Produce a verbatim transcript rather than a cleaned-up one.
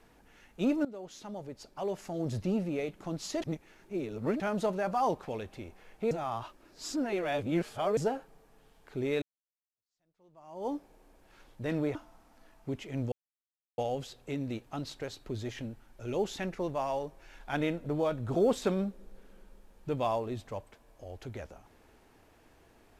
Even though some of its allophones deviate considerably in terms of their vowel quality. Here are clearly central vowel. Then we have, which involves in the unstressed position a low central vowel, and in the word großem the vowel is dropped altogether.